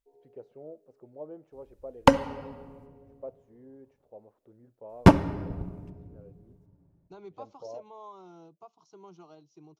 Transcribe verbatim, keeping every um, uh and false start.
explication, parce que moi-même, tu vois, j'ai pas les réponses. Je suis pas dessus, tu trouves ma photo nulle part. Non, mais pas forcément, euh, pas forcément, genre, elle s'est montrée.